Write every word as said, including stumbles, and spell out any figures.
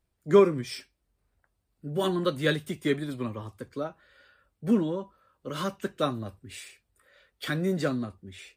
görmüş. Bu anlamda diyalektik diyebiliriz buna rahatlıkla. Bunu rahatlıkla anlatmış. Kendince anlatmış.